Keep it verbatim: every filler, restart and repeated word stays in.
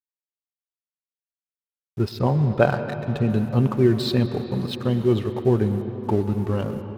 The song "Back" contained an uncleared sample from the Strangos' recording "Golden Brown".